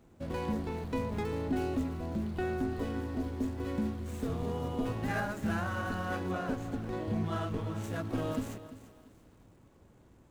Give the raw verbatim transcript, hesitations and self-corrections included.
Sobre as águas, uma luz se aproxima.